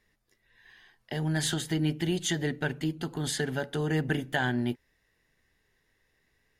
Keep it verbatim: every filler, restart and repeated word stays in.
È una sostenitrice del Partito Conservatore britannico.